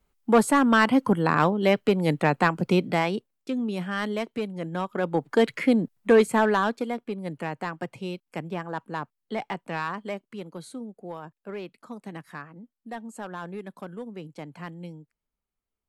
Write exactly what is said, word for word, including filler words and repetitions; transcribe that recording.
บ่สามารถให้คนลาวแลกเปลี่ยนเงินตราต่างประเทศได้จึงมีห้านแลกเปลี่ยนเงินนอกระบบเกิดขึ้นโดยชาวลาวจะแลกเปลี่ยนเงินตราต่างประเทศกันอย่างลับๆและอัตราแลกเปลี่ยนก็สูงกว่าเรทของธนาคารดังชาวลาวอยู่นครหลวงเวียงจันทน์ท่านหนึ่ง